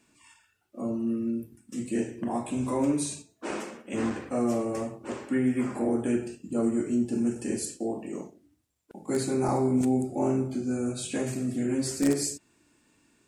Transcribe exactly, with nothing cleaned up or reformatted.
Um, you get marking cones and uh, a pre-recorded yo-yo intimate test audio. Okay, so now we move on to the strength endurance test.